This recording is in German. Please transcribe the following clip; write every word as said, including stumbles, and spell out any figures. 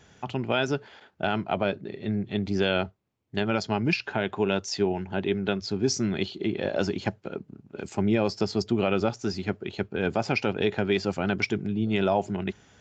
Art und Weise, ähm, aber in, in dieser, nennen wir das mal Mischkalkulation, halt eben dann zu wissen, ich, ich also ich habe äh, von mir aus das, was du gerade sagst, ist, ich habe ich hab äh, Wasserstoff-L K Ws auf einer bestimmten Linie laufen und ich